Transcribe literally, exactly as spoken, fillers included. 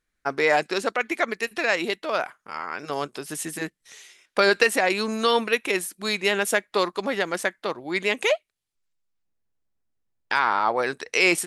A ver, entonces prácticamente te la dije toda. Ah, no, entonces sí se... Pero te decía, hay un nombre que es William, es actor. ¿Cómo se llama ese actor? ¿William qué? Ah, bueno, ese